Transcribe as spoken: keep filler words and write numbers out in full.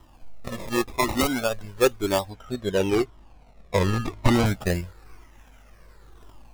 Le troisième lors du vote de la rentrée de l'année en Ligue américaine.